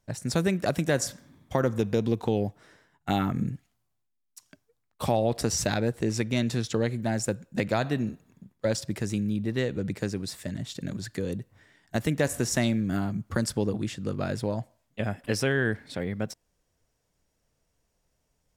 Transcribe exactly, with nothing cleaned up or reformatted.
And so I think I think that's part of the biblical um, call to Sabbath is, again, just to recognize that, that God didn't rest because he needed it, but because it was finished and it was good. I think that's the same um, principle that we should live by as well. Yeah. Is there, sorry, you're about to